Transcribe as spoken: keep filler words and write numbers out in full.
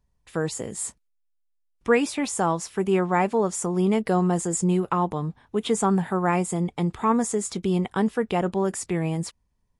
Verses. Brace yourselves for the arrival of Selena Gomez's new album, which is on the horizon and promises to be an unforgettable experience.